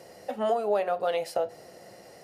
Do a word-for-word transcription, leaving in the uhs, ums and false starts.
Es muy bueno con eso.